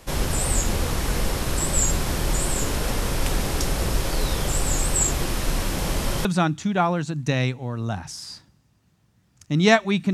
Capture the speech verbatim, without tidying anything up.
Lives on two dollars a day or less. And yet we can